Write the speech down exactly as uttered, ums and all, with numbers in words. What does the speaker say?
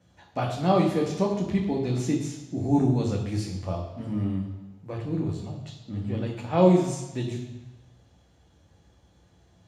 But now if you have to talk to people, they'll say it's Uhuru was abusing power. Mm-hmm. But Uhuru was not. Mm-hmm. You're like, how is the